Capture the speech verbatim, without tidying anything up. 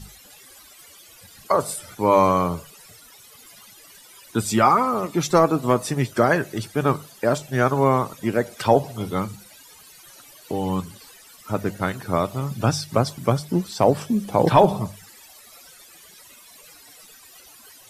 Das war... Das Jahr gestartet war ziemlich geil. Ich bin am ersten Januar direkt tauchen gegangen und hatte keinen Kater. Was, was, was du? Saufen? Tauchen? Tauchen.